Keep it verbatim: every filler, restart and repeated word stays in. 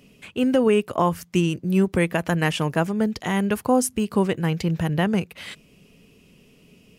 in the wake of the new Perikatan Nasional Government and, of course, the COVID nineteen pandemic.